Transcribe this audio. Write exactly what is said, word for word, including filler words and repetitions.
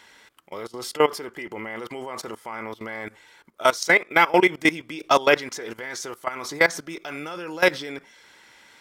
Well, let's, let's throw it to the people, man. Let's move on to the finals, man. Uh, Saint, not only did he beat a legend to advance to the finals, he has to beat another legend